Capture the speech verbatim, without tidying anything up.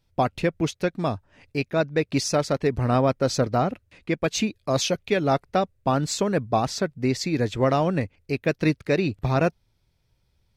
પાઠ્યપુસ્તકમાં એકાદ બે કિસ્સા સાથે ભણાવાતા સરદાર કે પછી અશક્ય લાગતા પાંચસો ને બાસઠ દેશી રજવાડાઓને એકત્રિત કરી ભારત